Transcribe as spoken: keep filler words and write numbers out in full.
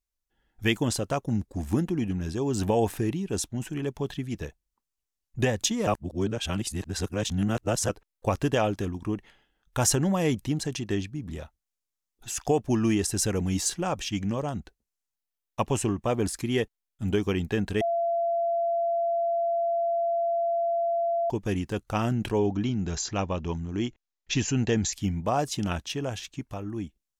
Vei constata cum cuvântul lui Dumnezeu îți va oferi răspunsurile potrivite. De aceea, bucură de așa de să crești înătasat cu atâtea alte lucruri, ca să nu mai ai timp să citești Biblia. Scopul lui este să rămâi slab și ignorant. Apostolul Pavel scrie în doi Corinteni trei, acoperită ca într-o oglindă slava Domnului și suntem schimbați în același chip al lui.